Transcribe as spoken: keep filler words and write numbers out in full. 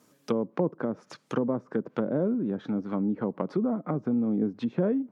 To podcast probasket kropka p l. Ja się nazywam Michał Pacuda, a ze mną jest dzisiaj